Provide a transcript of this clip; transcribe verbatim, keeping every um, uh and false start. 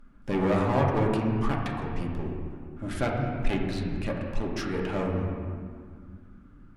They were hard-working, practical people who fattened pigs and kept poultry at home.